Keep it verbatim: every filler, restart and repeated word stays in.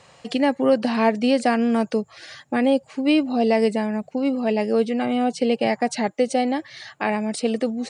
কিনা পুরো ধার দিয়ে জানো না তো মানে খুবই ভয় লাগে জানো না খুবই ভয় লাগে ওই জন্য আমি আমার ছেলেকে একা ছাড়তে চাই না আর আমার ছেলে তো বুঝ